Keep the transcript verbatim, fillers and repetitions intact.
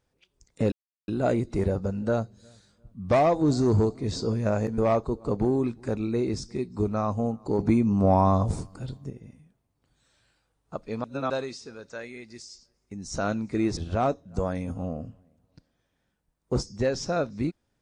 अल्लाह ये तेरा बंदा बावुज़ू होके सोया है, दुआ को कबूल कर ले, इसके गुनाहों को भी मुआफ कर दे। अब ईमानदारी से बताइए, जिस इंसान के लिए रात दुआएं हों उस जैसा भी